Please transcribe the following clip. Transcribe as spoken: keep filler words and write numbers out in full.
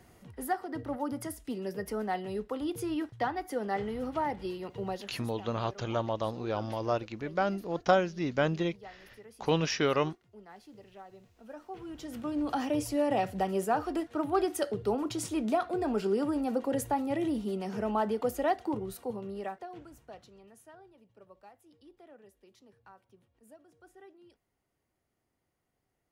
Заходи проводяться спільно з Національною поліцією та Національною гвардією у межах kim olduğunu hatırlamadan uyanmalar gibi. Ben o tarz değil. Ben direkt konuşuyorum. У нашій державі. Враховуючи збройну агресію РФ, дані заходи проводяться у тому числі для унеможливлення використання релігійних громад як осередку руського міра та убезпечення населення від провокацій і терористичних актів. За безпосередньої